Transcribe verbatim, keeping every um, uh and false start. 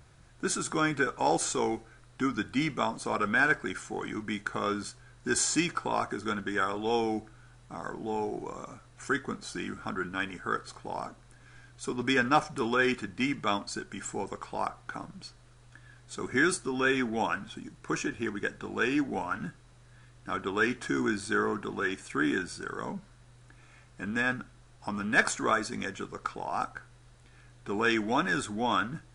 This is going to also do the debounce automatically for you, because this C clock is going to be our low, our low uh, frequency one hundred ninety hertz clock. So there'll be enough delay to debounce it before the clock comes. So here's delay one. So you push it here, we get delay one. Now delay two is zero, delay three is zero. And then on the next rising edge of the clock, delay one is one,